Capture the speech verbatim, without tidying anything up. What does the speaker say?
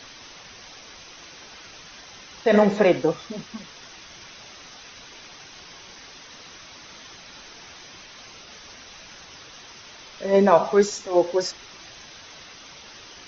Se non freddo. Eh, no, questo, questo